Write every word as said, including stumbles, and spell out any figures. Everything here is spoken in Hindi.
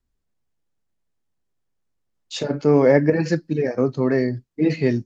अच्छा, तो एग्रेसिव प्लेयर हो थोड़े, तेज खेल